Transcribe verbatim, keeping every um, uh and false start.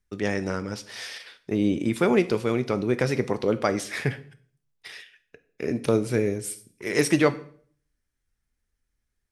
dos viajes nada más. Y, y fue bonito, fue bonito. Anduve casi que por todo el país. Entonces, es que yo